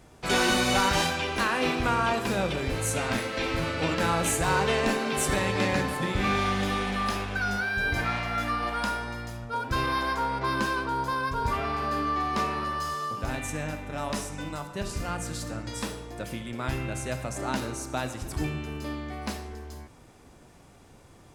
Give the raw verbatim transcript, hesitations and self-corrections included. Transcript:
Einmal verrückt sein und aus allen Zwängen fliehen. Und als er draußen auf der Straße stand, da fiel ihm ein, dass er fast alles bei sich trug.